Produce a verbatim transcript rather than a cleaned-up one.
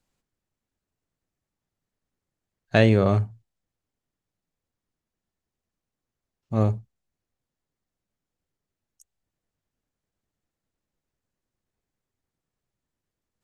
ايوه اه. اه.